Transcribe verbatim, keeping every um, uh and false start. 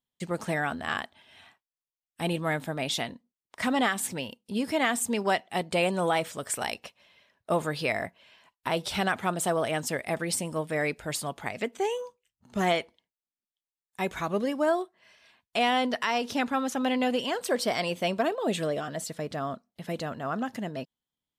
super clear on that. I need more information. Come and ask me. You can ask me what a day in the life looks like over here. I cannot promise I will answer every single very personal, private thing, but I probably will. And I can't promise I'm going to know the answer to anything, but I'm always really honest if I don't, if I don't know. I'm not going to make